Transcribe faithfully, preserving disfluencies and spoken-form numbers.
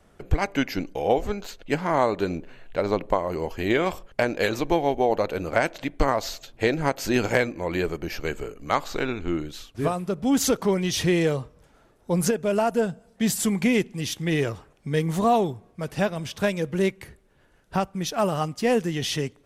Een plat dutje avond gehalten, dat is al een paar jaar her. En Elseborger war dat een red die past. Hen hat sie Rentnerlewe beschrieben. Marcel Hös. Van de Busse kon ich her und se belade bis zum geht nicht mehr. Meng Frau mit herrem strenge Blick hat mich allerhand Gelde geschickt.